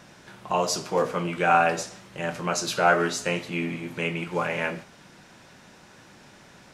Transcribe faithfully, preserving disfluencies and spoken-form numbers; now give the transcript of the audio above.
all the support from you guys. And for my subscribers, thank you. You've made me who I am.